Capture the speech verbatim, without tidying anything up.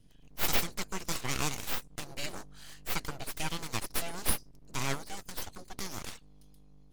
sesenta acuerdos reales en vivo se convirtieron en archivos de audio en su computadora.